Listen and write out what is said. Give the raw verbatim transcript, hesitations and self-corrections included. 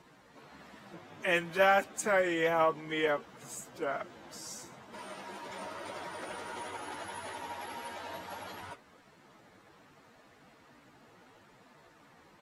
And that's how you help me up the steps.